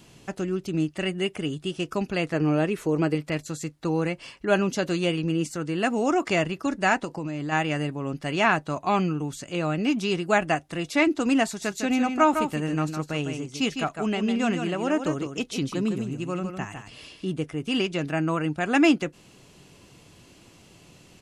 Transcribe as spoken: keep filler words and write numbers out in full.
Gli ultimi tre decreti che completano la riforma del terzo settore. Lo ha annunciato ieri il ministro del lavoro, che ha ricordato come l'area del volontariato, Onlus e O N G riguarda trecentomila associazioni no profit del nostro paese, circa un milione di lavoratori e cinque milioni di volontari. I decreti legge andranno ora in Parlamento.